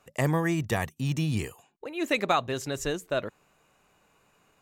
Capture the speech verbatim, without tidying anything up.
emory dot e d u. When you think about businesses that are